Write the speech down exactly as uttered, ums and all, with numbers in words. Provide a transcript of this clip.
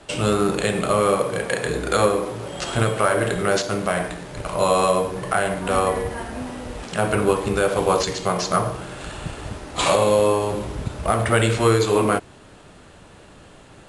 in a, a, in a private investment bank, uh, and uh, I've been working there for about six months now. Uh, I'm twenty-four years old. My